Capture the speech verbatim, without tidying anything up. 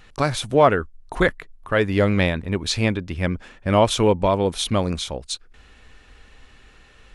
"Glass of water, quick!" cried the young man, and it was handed to him, and also a bottle of smelling salts.